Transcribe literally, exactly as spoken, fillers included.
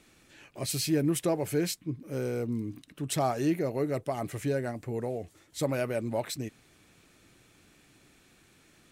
Og så siger jeg, nu stopper festen. Øhm, du tager ikke og rykker et barn for fjerde gang på et år. Så må jeg være den voksne.